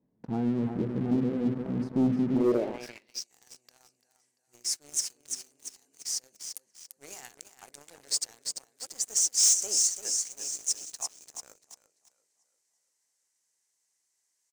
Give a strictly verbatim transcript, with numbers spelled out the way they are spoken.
tiny different number of speeds you can react. Right, and um, these speeds can be, and they said, Rhiannon, I don't understand, what is this state that Canadians keep talking about?